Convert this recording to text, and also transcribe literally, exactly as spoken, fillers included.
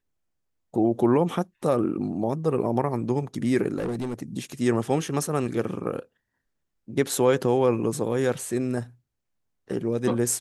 وكلهم حتى معدل الاعمار عندهم كبير، اللعيبه دي ما تديش كتير، ما فيهمش مثلا غير جيبس وايت هو اللي صغير سنه، الواد اللي